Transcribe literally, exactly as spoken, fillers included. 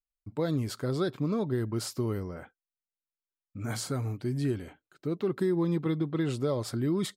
Компании сказать многое бы стоило. На самом-то деле, кто только его не предупреждал, с Люськой